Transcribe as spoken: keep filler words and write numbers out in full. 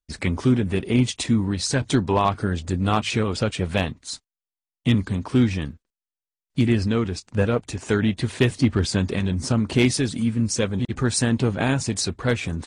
concluded that H two receptor blockers did not show such events. In conclusion, it is noticed that up to thirty to fifty percent and in some cases even seventy percent of acid suppression